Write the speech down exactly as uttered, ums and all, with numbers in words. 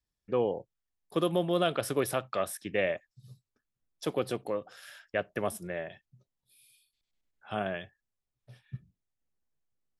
ど、子供もなんかすごいサッカー好きで、ちょこちょこやってますね。はい。